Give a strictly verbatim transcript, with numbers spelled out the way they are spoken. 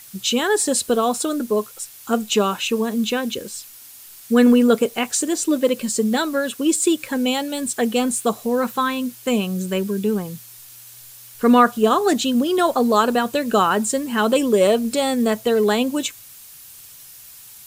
Genesis, but also in the books of Joshua and Judges. When we look at Exodus, Leviticus, and Numbers, we see commandments against the horrifying things they were doing. From archaeology, we know a lot about their gods and how they lived, and that their language